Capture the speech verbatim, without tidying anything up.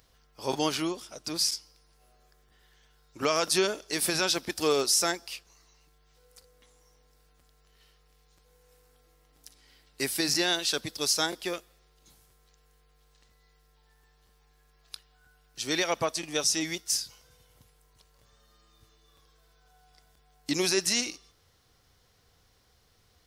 Rebonjour à tous. Gloire à Dieu. Éphésiens chapitre cinq. Éphésiens chapitre cinq. Je vais lire à partir du verset huit. Il nous est dit,